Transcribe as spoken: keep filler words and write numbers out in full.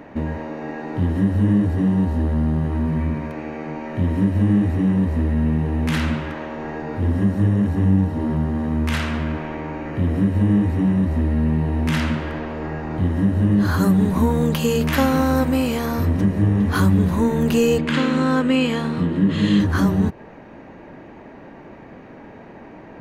हम होंगे कामयाब, हम होंगे कामयाब, हम